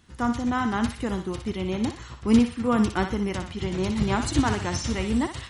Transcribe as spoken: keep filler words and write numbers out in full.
tantana na ny fitoeran-doam-pirenena ho ny filohan'ny antenmeram-pirenena ny antso ny malagasy irahina